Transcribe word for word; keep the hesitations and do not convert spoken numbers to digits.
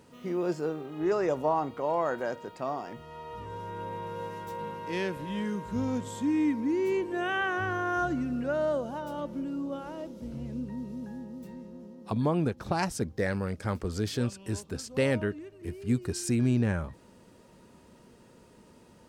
He was a really avant-garde at the time. If you could see me now, you know how blue I've been. Among the classic Dameron compositions is the standard, If You Could See Me Now.